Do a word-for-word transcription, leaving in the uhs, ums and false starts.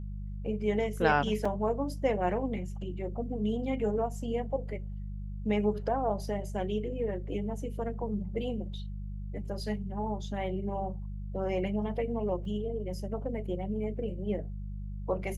Y yo le decía, y Claro. son juegos de varones. Y yo como niña, yo lo hacía porque me gustaba, o sea, salir y divertirme así fuera con mis primos. Entonces, no, o sea, él no, lo de él es una tecnología y eso es lo que me tiene a mí deprimida. Porque